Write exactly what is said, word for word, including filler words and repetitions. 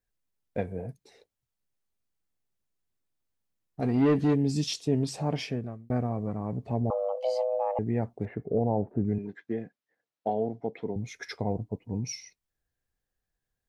Evet. Hani yediğimiz içtiğimiz her şeyle beraber abi tamam bizim böyle bir yaklaşık on altı günlük bir Avrupa turumuz, küçük Avrupa turumuz.